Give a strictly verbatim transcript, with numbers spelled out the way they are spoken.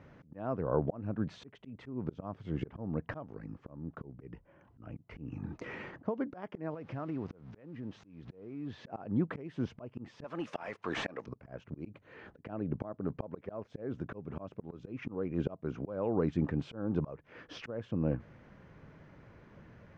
Now there are one hundred sixty-two of his officers at home recovering from COVID nineteen. COVID back in L A County with a vengeance these days. Uh, new cases spiking seventy-five percent over the past week. The County Department of Public Health says the COVID hospitalization rate is up as well, raising concerns about stress on the